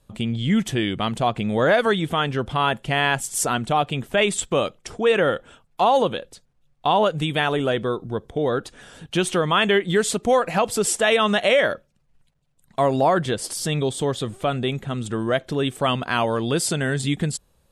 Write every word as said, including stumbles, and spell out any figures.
talking YouTube. I'm talking wherever you find your podcasts. I'm talking Facebook, Twitter, all of it. All at the Valley Labor Report. Just a reminder, your support helps us stay on the air. Our largest single source of funding comes directly from our listeners. You can